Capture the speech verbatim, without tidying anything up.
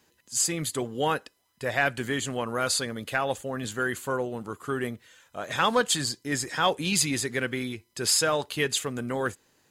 seems to want to have Division One wrestling. I mean, California is very fertile in recruiting. Uh, how much is, is how easy is it going to be to sell kids from the North